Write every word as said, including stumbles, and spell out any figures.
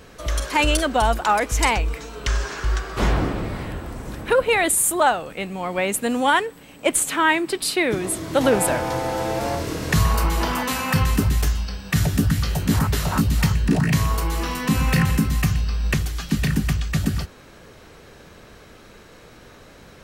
hanging above our tank. Who here is slow in more ways than one? It's time to choose the loser.